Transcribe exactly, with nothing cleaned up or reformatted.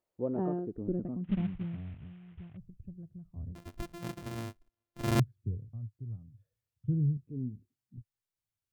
Vuonna które taką terapię dla osób przewlekle chorych. Przede wszystkim